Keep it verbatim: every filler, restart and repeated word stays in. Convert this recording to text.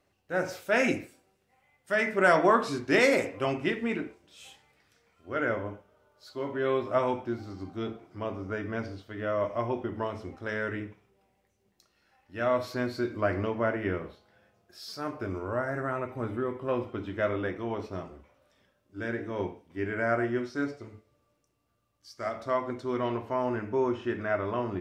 That's faith. Faith without works is dead. Don't get me to... Whatever. Scorpios, I hope this is a good Mother's Day message for y'all. I hope it brought some clarity. Y'all sense it like nobody else. Something right around the corner. It's real close, but you got to let go of something. Let it go. Get it out of your system. Stop talking to it on the phone and bullshitting out of loneliness.